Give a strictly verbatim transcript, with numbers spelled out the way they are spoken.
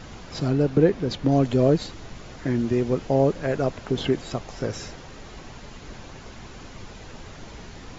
Celebrate the small joys, and they will all add up to sweet success.